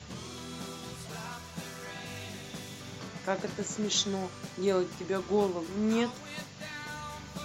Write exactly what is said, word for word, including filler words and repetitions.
Как это смешно, делать тебе голову, нет?